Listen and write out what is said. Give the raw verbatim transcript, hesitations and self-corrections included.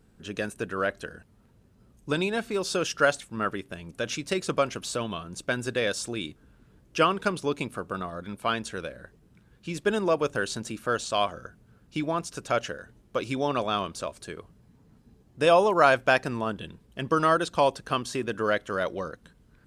against the director. Lenina feels so stressed from everything that she takes a bunch of soma and spends a day asleep. John comes looking for Bernard and finds her there. He's been in love with her since he first saw her. He wants to touch her, but he won't allow himself to. They all arrive back in London, and Bernard is called to come see the director at work.